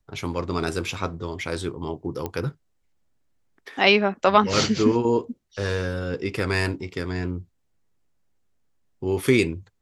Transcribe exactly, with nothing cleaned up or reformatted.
عشان برضو ما نعزمش حد هو مش عايزه يبقى موجود او كده. ايوه طبعا. برضو آه ايه كمان ايه كمان وفين.